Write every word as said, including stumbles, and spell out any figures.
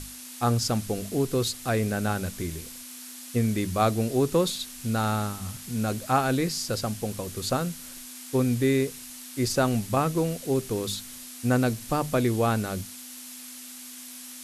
ang sampung utos ay nananatili. Hindi bagong utos na nag-aalis sa sampung kautusan, kundi isang bagong utos na nagpapaliwanag